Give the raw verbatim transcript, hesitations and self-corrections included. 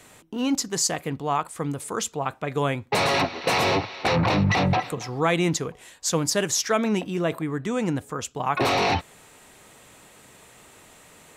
into the second block from the first block by going, it goes right into it. So instead of strumming the E like we were doing in the first block,